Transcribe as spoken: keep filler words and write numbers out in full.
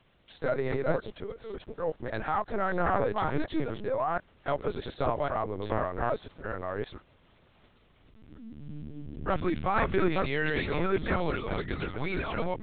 studying parts to it. And how can I know how they find it? Do I help us to solve problems around us and ours? Roughly five billion years ago, the colors like as we know